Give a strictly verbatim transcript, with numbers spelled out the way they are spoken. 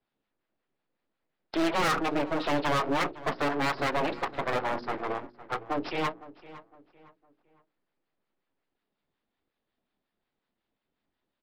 ठीक है, आपने बिल्कुल सही जवाब दिया। और सर मैं सादा नहीं सबसे बड़ा बहुत सही जवाब। अब पूछिए